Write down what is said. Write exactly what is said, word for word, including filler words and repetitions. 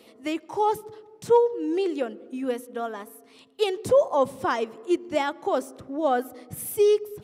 They cost two million U S dollars. In two oh five, it, their cost was six